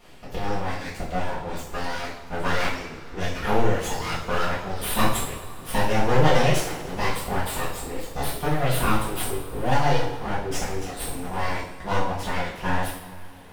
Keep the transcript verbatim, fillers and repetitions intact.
Really important to understand why global